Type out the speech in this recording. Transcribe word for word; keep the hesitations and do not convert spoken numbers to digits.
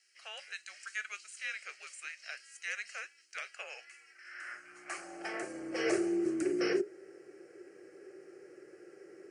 Call and don't forget about the ScanNCut website at scan and cut dot com.